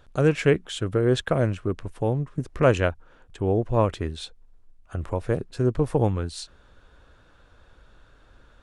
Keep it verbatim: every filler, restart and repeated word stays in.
Other tricks of various kinds were performed with pleasure to all parties, and profit to the performers.